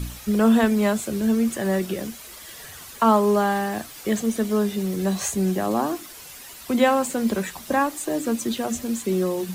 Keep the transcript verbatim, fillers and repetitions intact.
mnohem, měla jsem mnohem víc energie. Ale já jsem se vyloženě nasnídala, udělala jsem trošku práce, zacvičila jsem si jogu.